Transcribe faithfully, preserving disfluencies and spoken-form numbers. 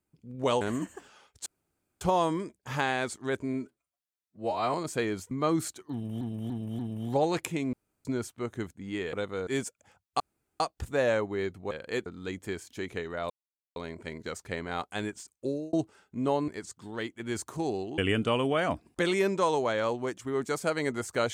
Welcome. Tom has written what I want to say is the most rollicking business book of the year. Whatever is up there with what it, the latest J K Rowling thing just came out, and it's all non. It's great. It is called Billion Dollar Whale. Billion Dollar Whale, which we were just having a discussion